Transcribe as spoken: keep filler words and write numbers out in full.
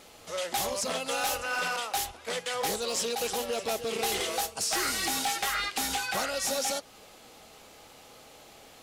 Vamos a ganar. Viene la siguiente cumbia para perreír. Así. Para el César.